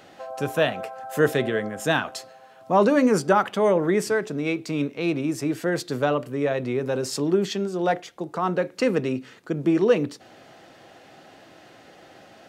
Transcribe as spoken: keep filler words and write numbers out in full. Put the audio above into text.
to thank for figuring this out. While doing his doctoral research in the eighteen eighties, he first developed the idea that a solution's electrical conductivity could be linked